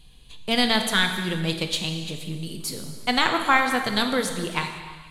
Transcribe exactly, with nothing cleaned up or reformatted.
in enough time for you to make a change if you need to. And that requires that the numbers be accurate.